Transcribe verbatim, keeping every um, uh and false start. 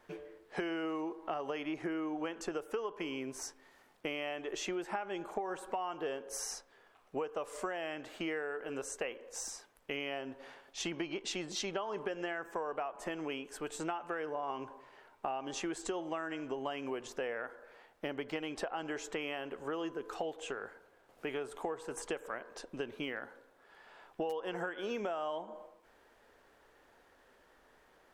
who a lady who went to the Philippines, and she was having correspondence with a friend here in the States. And she be, she she'd only been there for about ten weeks, which is not very long, um, and she was still learning the language there and beginning to understand really the culture, because of course it's different than here. Well, in her email,